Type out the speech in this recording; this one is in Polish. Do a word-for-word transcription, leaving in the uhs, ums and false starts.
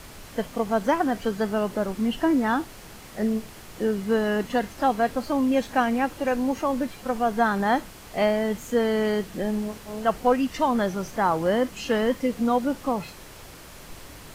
te wprowadzane przez deweloperów mieszkania w czerwcowe to są mieszkania, które muszą być wprowadzane, z, no, policzone zostały przy tych nowych kosztach.